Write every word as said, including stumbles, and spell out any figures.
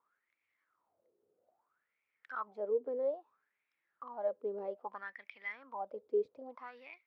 आप ज़रूर बनाइए और अपने भाई को बनाकर खिलाएं, बहुत ही टेस्टी मिठाई है।